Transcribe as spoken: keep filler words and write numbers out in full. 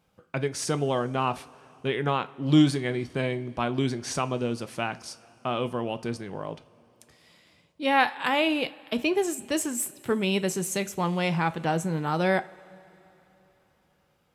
I think, similar enough that you're not losing anything by losing some of those effects uh, over Walt Disney World. Yeah, I I think this is this is for me. This is six one way, half a dozen another.